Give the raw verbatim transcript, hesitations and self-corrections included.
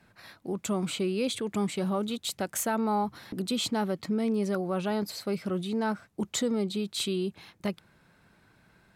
Uczą się jeść, uczą się chodzić. Tak samo gdzieś nawet my, nie zauważając w swoich rodzinach, uczymy dzieci tak